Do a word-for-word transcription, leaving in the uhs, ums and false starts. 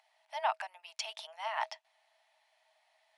They're not going to be taking that.